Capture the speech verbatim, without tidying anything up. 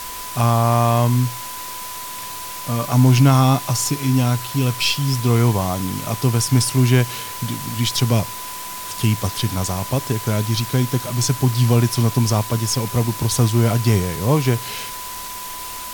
a, a možná asi i nějaký lepší zdrojování. A to ve smyslu, že když třeba chtějí patřit na západ, jak rádi říkají, tak aby se podívali, co na tom západě se opravdu prosazuje a děje. Jo? Že